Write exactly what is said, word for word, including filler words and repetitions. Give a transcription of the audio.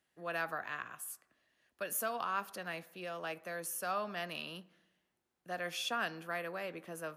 whatever ask. But so often I feel like there's so many that are shunned right away because of